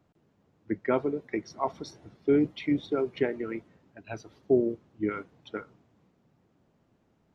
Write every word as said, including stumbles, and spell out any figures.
The governor takes office the third Tuesday of January and has a four-year term.